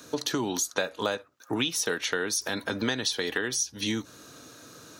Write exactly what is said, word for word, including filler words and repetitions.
tools that let researchers and administrators view